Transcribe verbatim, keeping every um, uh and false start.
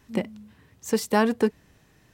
って、そしてある時